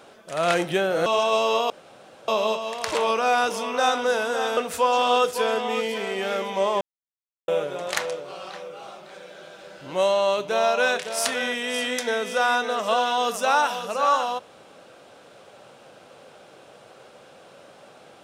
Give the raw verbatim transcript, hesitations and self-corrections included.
اگه پر از نم فاطمی ما مادر سین زنها زهرا